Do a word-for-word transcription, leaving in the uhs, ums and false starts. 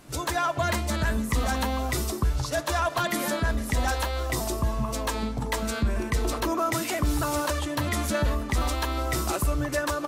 Move your body and let me see that. Shake your body and let me see that. Akuma muhimma, but you need to say. I saw me them.